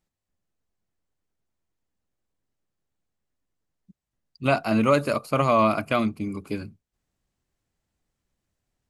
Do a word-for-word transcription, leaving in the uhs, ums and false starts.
لا انا دلوقتي اكثرها اكاونتنج وكده.